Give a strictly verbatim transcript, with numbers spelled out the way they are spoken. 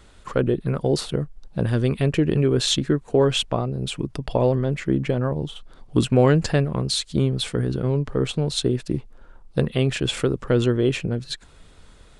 credit in Ulster, and having entered into a secret correspondence with the parliamentary generals, was more intent on schemes for his own personal safety than anxious for the preservation of his